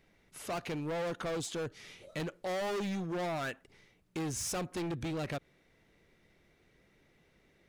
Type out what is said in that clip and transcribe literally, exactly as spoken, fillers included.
fucking roller coaster, and all you want is something to be like a